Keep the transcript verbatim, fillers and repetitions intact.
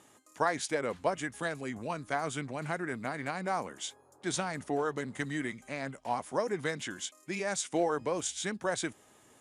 Priced at a budget-friendly one thousand one hundred ninety-nine dollars. Designed for urban commuting and off-road adventures, the S four boasts impressive